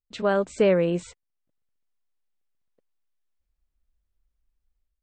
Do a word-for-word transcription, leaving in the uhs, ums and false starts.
World Series.